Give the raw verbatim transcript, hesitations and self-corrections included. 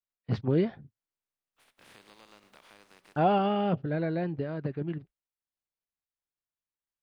اسمه ايه؟ في لالا لاند او حاجه زي كده. اه اه في لا لا لاند، اه ده جميل.